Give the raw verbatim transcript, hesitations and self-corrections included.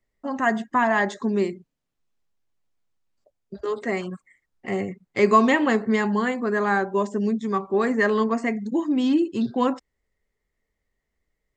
Vontade de parar de comer. Não tem. É, é igual minha mãe, porque minha mãe, quando ela gosta muito de uma coisa, ela não consegue dormir enquanto